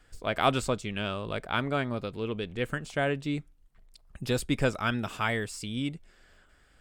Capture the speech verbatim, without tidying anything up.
like, I'll just let you know, like, I'm going with a little bit different strategy just because I'm the higher seed.